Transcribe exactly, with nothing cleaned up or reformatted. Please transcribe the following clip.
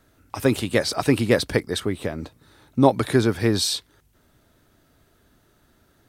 I think he gets. I think he gets picked this weekend, not because of his